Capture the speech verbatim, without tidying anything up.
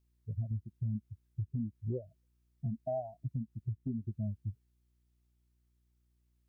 for having to continue to work, and are essentially consumer devices